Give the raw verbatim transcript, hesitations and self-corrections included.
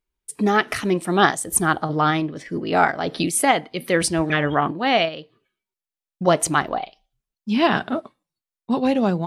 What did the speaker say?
not coming from us. It's not aligned with who we are. Like you said, if there's no right or wrong way, what's my way? Yeah. What way do I want?